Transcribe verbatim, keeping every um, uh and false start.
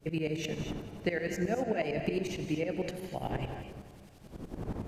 Aviation. There is no way a bee should be able to fly.